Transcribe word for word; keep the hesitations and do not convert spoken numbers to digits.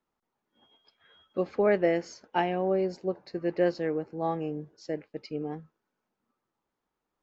"Before this, I always looked to the desert with longing," said Fatima.